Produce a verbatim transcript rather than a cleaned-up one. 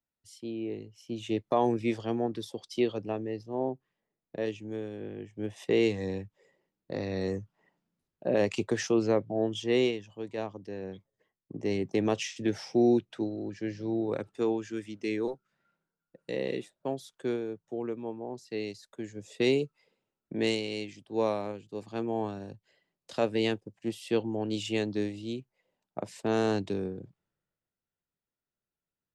Si, heu, si j'ai pas envie vraiment de sortir de la maison, heu, je me je me fais, heu heu heu, quelque chose à manger et je regarde, heu, des des matchs de foot ou je joue un peu aux jeux vidéo et je pense que pour le moment, c'est ce que je fais, mais je dois je dois vraiment, heu, travailler un peu plus sur mon hygiène de vie afin de